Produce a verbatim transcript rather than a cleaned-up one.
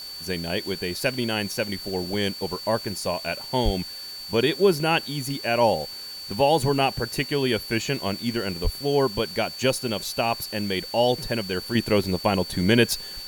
night with a seventy-nine seventy-four win over Arkansas at home, but it was not easy at all. The Vols were not particularly efficient on either end of the floor, but got just enough stops and made all ten of their free throws in the final two minutes.